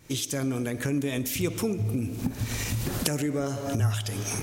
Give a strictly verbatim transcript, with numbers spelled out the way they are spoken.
ich dann, und dann können wir in vier Punkten darüber nachdenken.